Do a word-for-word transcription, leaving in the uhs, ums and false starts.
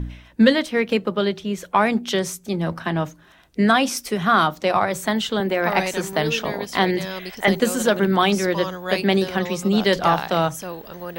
Military capabilities aren't just, you know, kind of nice to have. They are essential and they are right, existential. Really and right and this is a reminder that, right that many countries needed after. So I'm going to